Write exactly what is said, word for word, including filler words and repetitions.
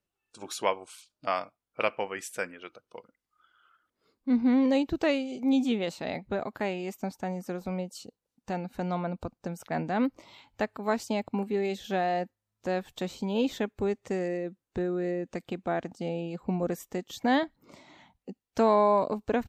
dwóch sławów na rapowej scenie, że tak powiem. Mhm, no i tutaj nie dziwię się, jakby okej, okay, jestem w stanie zrozumieć ten fenomen pod tym względem. Tak właśnie jak mówiłeś, że te wcześniejsze płyty były takie bardziej humorystyczne, to wbrew